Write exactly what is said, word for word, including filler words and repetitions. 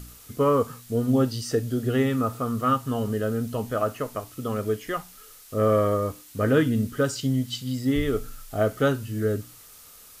Je sais pas, bon, moi dix-sept degrés, ma femme vingt, non, on met la même température partout dans la voiture. Euh, bah là, il y a une place inutilisée euh, à la place du...